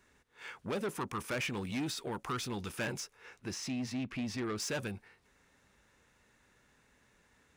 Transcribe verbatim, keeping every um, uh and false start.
Whether for professional use or personal defense, the C Z P zero seven